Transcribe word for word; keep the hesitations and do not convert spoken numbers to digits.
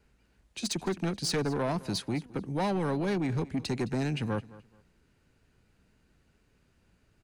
Just a quick note to say that we're off this week, but while we're away, we hope you take advantage of our